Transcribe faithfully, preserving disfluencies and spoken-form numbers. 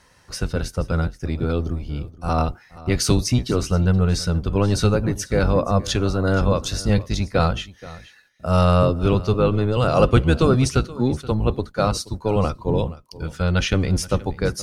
se Verstappena, který dojel druhý. A jak soucítil s Landem Norrisem, to bylo něco tak lidského a přirozeného a přesně jak ty říkáš. A bylo to velmi milé. Ale pojďme to ve výsledku v tomhle podcastu Kolo na kolo, v našem Instapocket